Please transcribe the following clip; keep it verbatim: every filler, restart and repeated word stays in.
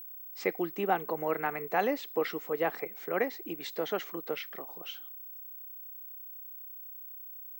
Se cultivan como ornamentales por su follaje, flores y vistosos frutos rojos.